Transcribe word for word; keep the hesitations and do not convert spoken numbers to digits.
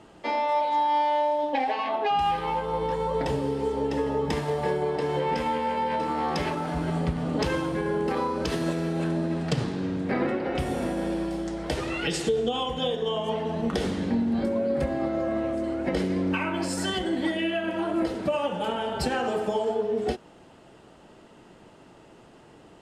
It's been all day long. I've been sitting here by my telephone.